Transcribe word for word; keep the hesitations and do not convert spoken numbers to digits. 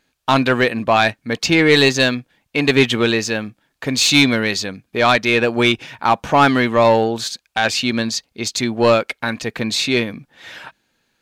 underwritten by materialism, individualism, consumerism, the idea that we, our primary roles as humans is to work and to consume.